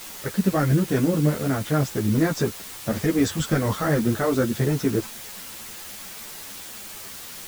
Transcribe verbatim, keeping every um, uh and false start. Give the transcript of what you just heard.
Pe câteva minute în urmă, în această dimineață, dar trebuie spus că în Ohio, din cauza diferenței de